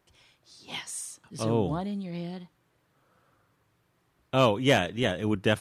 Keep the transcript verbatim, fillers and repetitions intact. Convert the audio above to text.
Yes. Is there oh. one in your head? Oh, yeah, yeah. It would definitely